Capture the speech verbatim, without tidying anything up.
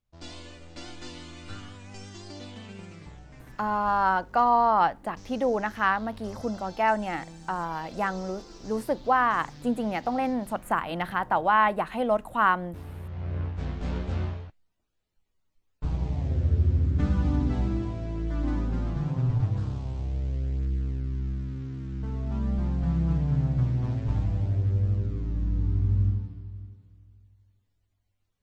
ก็จากที่ดูนะคะเมื่อกี้คุณกอแก้วเนี่ยยังรู้รู้สึกว่าจริงๆเนี่ยต้องเล่นสดใสนะคะแต่ว่าอยากให้ลดความ